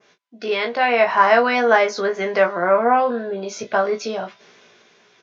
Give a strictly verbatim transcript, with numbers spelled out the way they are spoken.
The entire highway lies within the rural municipality of